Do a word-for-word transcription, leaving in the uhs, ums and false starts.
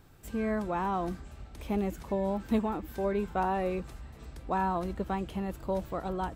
Here, wow, Kenneth Cole, they want forty-five. Wow, you can find Kenneth Cole for a lot